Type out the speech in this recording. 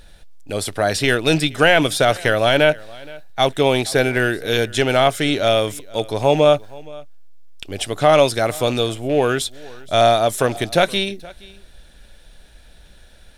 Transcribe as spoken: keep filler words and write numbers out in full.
No surprise here. Lindsey Graham of South Carolina, outgoing Senator uh, Jim Inhofe of Oklahoma. Mitch McConnell's got to fund those wars. Uh, from Kentucky,